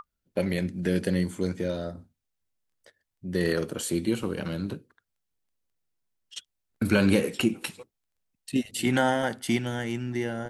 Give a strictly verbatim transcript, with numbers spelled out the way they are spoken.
También debe tener influencia de otros sitios, obviamente. En plan, que, que- que- sí, China, China, India,